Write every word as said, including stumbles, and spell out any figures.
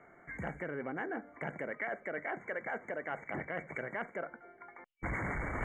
Cáscara de banana. Cáscara, cáscara, cáscara, cáscara, cáscara, cáscara, cáscara.